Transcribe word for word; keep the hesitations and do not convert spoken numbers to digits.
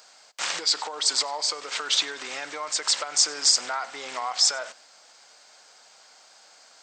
This, of course, is also the first year of the ambulance expenses not being offset